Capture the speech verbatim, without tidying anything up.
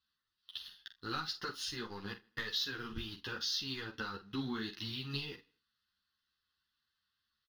La stazione è servita sia da due linee